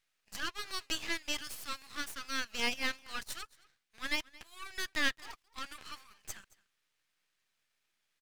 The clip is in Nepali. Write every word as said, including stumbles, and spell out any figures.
जब म बिहान मेरो समूहसँग व्यायाम गर्छु मलाई पूर्णताको अनुभव हुन्छ।